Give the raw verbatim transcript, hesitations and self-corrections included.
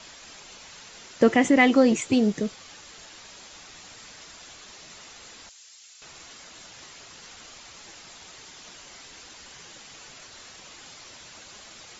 Toca hacer algo distinto.